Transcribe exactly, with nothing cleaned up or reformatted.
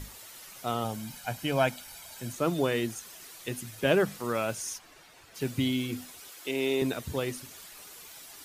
Um, I feel like in some ways it's better for us to be in a place